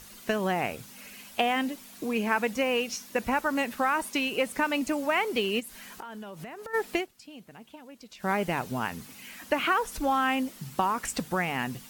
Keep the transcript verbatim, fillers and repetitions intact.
filet. And we have a date. The Peppermint Frosty is coming to Wendy's on November fifteenth, and I can't wait to try that one. The house wine boxed brand